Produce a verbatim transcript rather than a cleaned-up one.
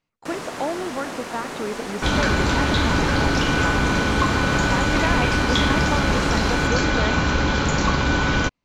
Quits only work with factories that use code with ethical practices. After that, it's high-quality essential good work.